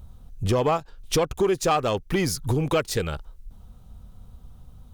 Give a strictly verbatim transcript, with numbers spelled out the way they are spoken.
জবা, চট করে চা দাও প্লিজ, ঘুম কাটছে না।